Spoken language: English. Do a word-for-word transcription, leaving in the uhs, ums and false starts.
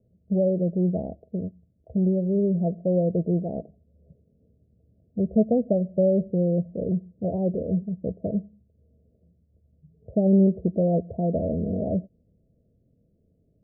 way to do that. It can be a really helpful way to do that. We take ourselves very seriously, or I do, I should say. So I need people like Kaido in my life.